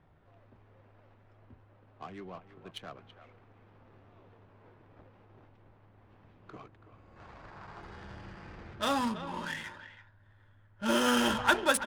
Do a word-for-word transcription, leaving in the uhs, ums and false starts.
Are you up for the challenge? Good. Oh boy. Uh, I'm